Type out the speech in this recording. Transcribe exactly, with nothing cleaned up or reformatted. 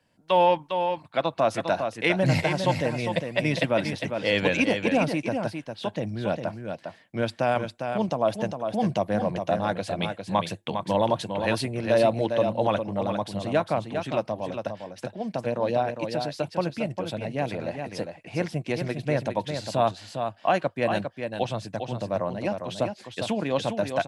No, no, katsotaan sitä. Katsotaan sitä. Ei mennä ei tähän mennä soteen niin, niin, niin syvällisesti. Mutta idea, idea on siitä, että, siitä, että soten myötä, myötä myös tämä kuntalaisten kuntavero, mitä on aikaisemmin maksettu. Me ollaan maksettu Helsingille ja muut on omalle kunnalle maksanut. Se jakaantuu sillä tavalla, että sitä kuntaveroa jää itse asiassa paljon pienempi osa jäljelle. Helsinki esimerkiksi meidän tapauksessa saa aika pienen osan sitä kuntaveroa jatkossa, ja suuri osa tästä